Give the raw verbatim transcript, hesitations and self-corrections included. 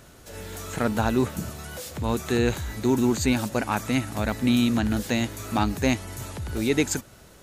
श्रद्धालु बहुत दूर दूर से यहाँ पर आते हैं और अपनी मन्नतें मांगते हैं। तो ये देख सकते